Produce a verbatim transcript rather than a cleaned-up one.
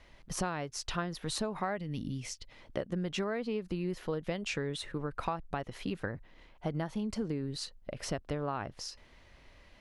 Besides, times were so hard in the East that the majority of the youthful adventurers who were caught by the fever had nothing to lose except their lives.